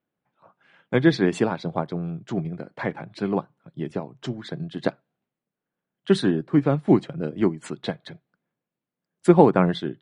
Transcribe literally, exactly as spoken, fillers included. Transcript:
啊，那这是希腊神话中著名的泰坦之乱，也叫诸神之战。这是推翻父权的又一次战争。最后当然是